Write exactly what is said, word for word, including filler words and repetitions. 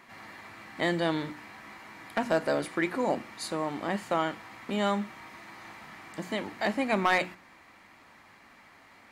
And, um, I thought that was pretty cool. So, um, I thought, you know, I think, I think I might